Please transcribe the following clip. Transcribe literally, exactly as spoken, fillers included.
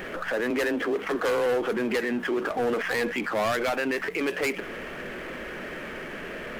I didn't get into it for girls. I didn't get into it to own a fancy car. I got in it to imitate